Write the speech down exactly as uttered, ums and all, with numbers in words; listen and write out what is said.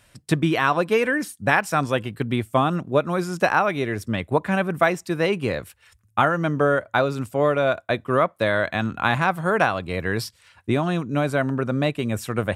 to be alligators? That sounds like it could be fun. What noises do alligators make? What kind of advice do they give? I remember I was in Florida. I grew up there, and I have heard alligators. The only noise I remember them making is sort of a